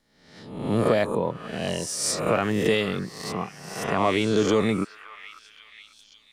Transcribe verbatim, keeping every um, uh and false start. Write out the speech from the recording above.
Comunque ecco, eh, sicuramente insomma, stiamo avendo giorni